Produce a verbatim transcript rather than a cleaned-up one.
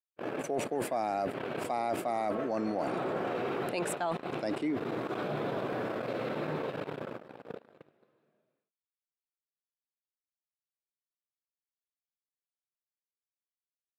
four four five, five five one one. Thanks, Bill. Thank you.